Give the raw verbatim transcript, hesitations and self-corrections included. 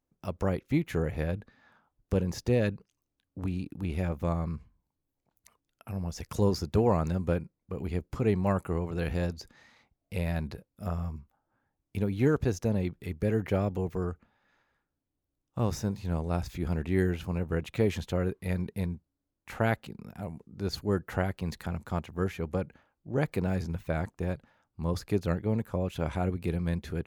a bright future ahead, but instead we we have um, I don't want to say close the door on them, but but we have put a marker over their heads, and um, you know, Europe has done a, a better job over oh since you know last few hundred years, whenever education started, and and tracking um, this word tracking is kind of controversial, but recognizing the fact that most kids aren't going to college, so how do we get them into a